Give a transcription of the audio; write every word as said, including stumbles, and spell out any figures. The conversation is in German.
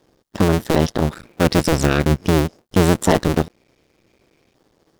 kann man vielleicht auch heute so sagen, die diese Zeitung doch